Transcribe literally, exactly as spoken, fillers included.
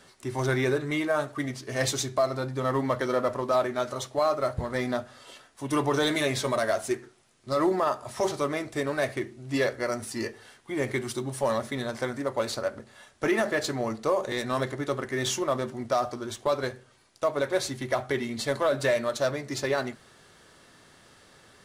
tifoseria del Milan, quindi adesso si parla di Donnarumma che dovrebbe approdare in altra squadra, con Reina, futuro portiere del Milan. Insomma ragazzi, Donnarumma forse attualmente non è che dia garanzie, quindi anche giusto Buffon alla fine l'alternativa quale sarebbe? Perin piace molto e non ho mai capito perché nessuno abbia puntato delle squadre top della classifica a Perin, c'è ancora il Genoa, cioè ha ventisei anni.